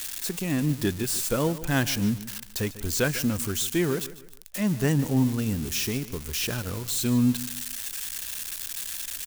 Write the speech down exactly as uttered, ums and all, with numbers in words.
Again did this fell passion take possession of her spirit, and then only in the shape of a shadow soon